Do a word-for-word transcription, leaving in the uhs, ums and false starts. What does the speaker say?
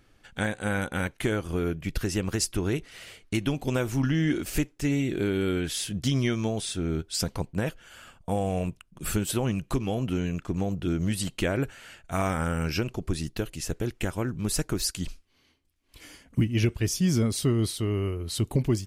un, un, un chœur euh, du treizième restauré. Et donc on a voulu fêter euh, ce, dignement ce cinquantenaire en faisant une commande, une commande musicale à un jeune compositeur qui s'appelle Karol Mossakowski. Oui, et je précise, ce, ce, ce compositeur